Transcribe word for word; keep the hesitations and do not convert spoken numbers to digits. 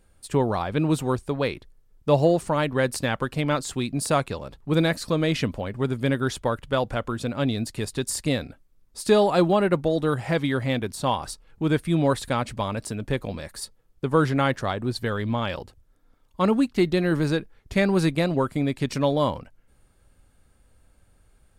to arrive and was worth the wait. The whole fried red snapper came out sweet and succulent, with an exclamation point where the vinegar sparked bell peppers and onions kissed its skin. Still, I wanted a bolder, heavier-handed sauce, with a few more Scotch bonnets in the pickle mix. The version I tried was very mild. On a weekday dinner visit, Tan was again working the kitchen alone.